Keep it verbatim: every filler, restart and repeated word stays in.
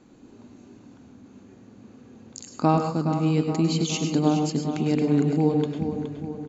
каха две тысячи двадцать первый год